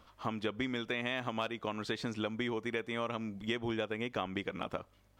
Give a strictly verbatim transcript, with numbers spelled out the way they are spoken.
हम जब भी मिलते हैं हमारी कॉन्वर्सेशंस लंबी होती रहती हैं और हम ये भूल जाते हैं कि काम भी करना था.